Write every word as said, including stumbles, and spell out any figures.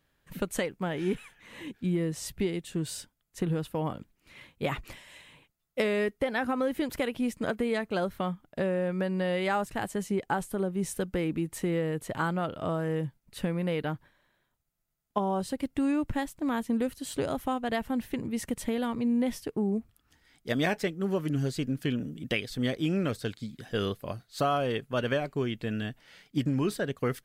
fortalt mig i, i uh, spiritus tilhørsforhold. Ja. Øh, den er kommet i filmskattekisten, og det er jeg glad for. Øh, men øh, jeg er også klar til at sige hasta la vista baby til, til Arnold og øh, Terminator. Og så kan du jo passende, Martin, løfte sløret for, hvad det er for en film, vi skal tale om i næste uge. Jamen, jeg har tænkt, nu hvor vi nu havde set en film i dag, som jeg ingen nostalgi havde for, så øh, var det værd at gå i den, øh, i den modsatte grøft